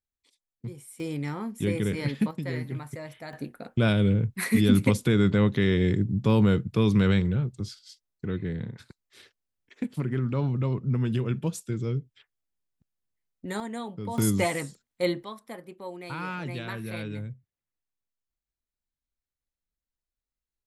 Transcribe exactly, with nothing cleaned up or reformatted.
Y sí, ¿no? Yo Sí, creo, sí, el póster yo es creo. demasiado estático. Claro, y el poste de tengo que, todo me, todos me ven, ¿no? Entonces, creo que, porque no, no, no me llevo el poste, ¿sabes? No, no, un póster. Entonces, El póster tipo una, i- ah, una ya, ya, imagen. ya.